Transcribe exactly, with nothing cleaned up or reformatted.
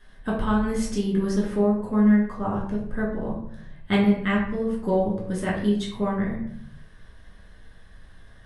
Upon the steed was a four-cornered cloth of purple, and an apple of gold was at each corner.